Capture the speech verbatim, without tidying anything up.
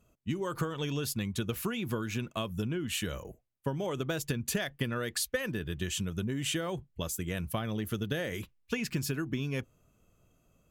You are currently listening to the free version of The News Show. For more of the best in tech in our expanded edition of The News Show, plus the end finally for the day, please consider being a